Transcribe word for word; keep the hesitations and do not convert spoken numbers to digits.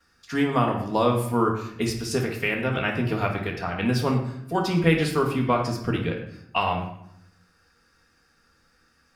extreme amount of love for a specific fandom, and I think you'll have a good time. And this one, fourteen pages for a few bucks is pretty good. Um,